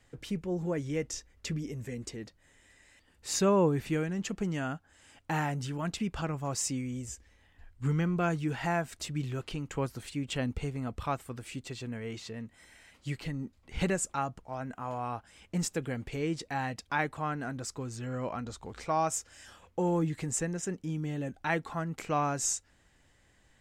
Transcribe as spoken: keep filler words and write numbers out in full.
people who are yet to be invented. So if you're an entrepreneur and you want to be part of our series, remember you have to be looking towards the future and paving a path for the future generation. You can hit us up on our Instagram page at icon underscore zero underscore class, or you can send us an email at iconclass